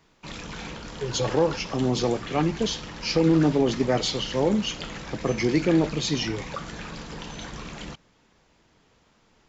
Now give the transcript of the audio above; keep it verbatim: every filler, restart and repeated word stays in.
Els errors en les electròniques són una de les diverses raons que perjudiquen la precisió.